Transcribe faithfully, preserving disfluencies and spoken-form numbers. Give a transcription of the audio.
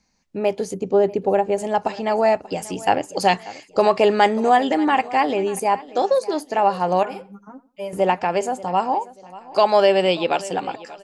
meto este tipo de tipografías en la página web y así, ¿sabes? O sea, como que el manual de marca le dice a todos los trabajadores, desde la cabeza hasta abajo, cómo debe de llevarse la marca.